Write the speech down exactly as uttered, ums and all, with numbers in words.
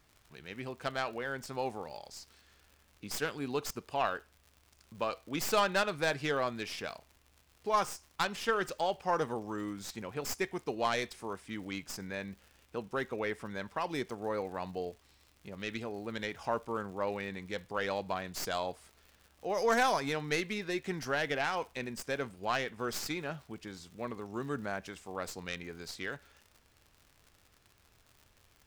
I mean, maybe he'll come out wearing some overalls. He certainly looks the part, but we saw none of that here on this show. Plus, I'm sure it's all part of a ruse. You know, he'll stick with the Wyatts for a few weeks, and then he'll break away from them, probably at the Royal Rumble. You know, maybe he'll eliminate Harper and Rowan and get Bray all by himself. Or, or hell, you know, maybe they can drag it out, and instead of Wyatt versus Cena, which is one of the rumored matches for WrestleMania this year,